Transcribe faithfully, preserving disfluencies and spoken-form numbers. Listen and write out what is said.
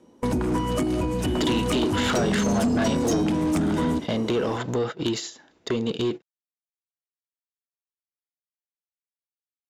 three eight five one nine zero, and date of birth is twenty-eight